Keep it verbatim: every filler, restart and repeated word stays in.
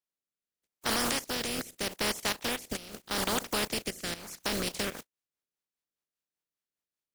Among the stories that bear Sackler's name are noteworthy designs by Major